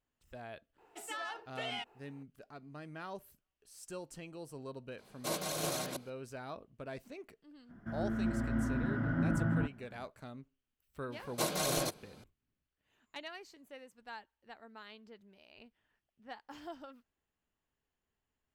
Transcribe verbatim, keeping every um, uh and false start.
that um, then uh, my mouth still tingles a little bit from trying those out, but I think mm-hmm. all things considered, that's a pretty good outcome for, yeah. for what it's been. I know I shouldn't say this, but that, that reminded me that of